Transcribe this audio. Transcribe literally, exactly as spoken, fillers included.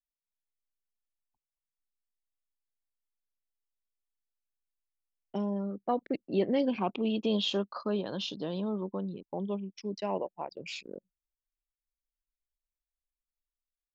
嗯，倒不也那个还不一定是科研的时间，因为如果你工作是助教的话，就是